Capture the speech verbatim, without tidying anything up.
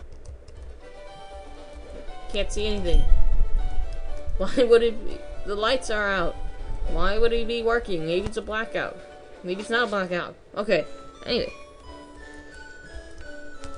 Can't see anything. Why would it be? The lights are out. Why would it be working? Maybe it's a blackout. Maybe it's not a blackout. Okay. Anyway.